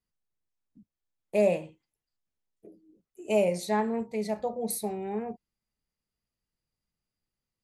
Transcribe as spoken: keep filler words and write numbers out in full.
É, é, já não tem, já tô com sono.